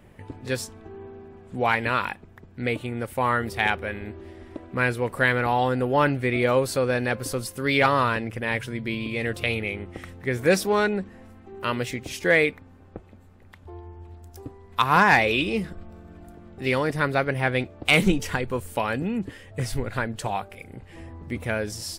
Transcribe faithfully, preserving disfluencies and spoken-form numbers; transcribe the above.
just why not? Making the farms happen. Might as well cram it all into one video so then episodes three on can actually be entertaining. Because this one, I'm gonna shoot you straight. I... The only times I've been having any type of fun is when I'm talking. Because